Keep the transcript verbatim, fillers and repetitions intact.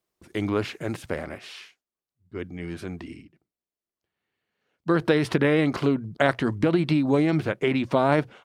English and Spanish. Good news indeed. Birthdays today include actor Billy D. Williams at eighty-five,